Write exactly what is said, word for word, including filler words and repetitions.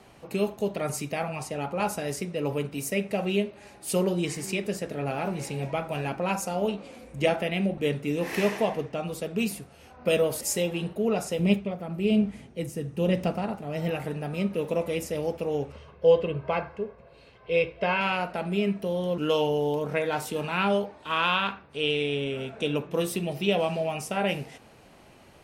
kioscos transitaron hacia la plaza, es decir, de los veintiséis que habían, solo diecisiete se trasladaron, y sin embargo en la plaza hoy ya tenemos veintidós kioscos aportando servicios. Pero se vincula, se mezcla también el sector estatal a través del arrendamiento. Yo creo que ese es otro, otro impacto. Está también todo lo relacionado a eh, que en los próximos días vamos a avanzar en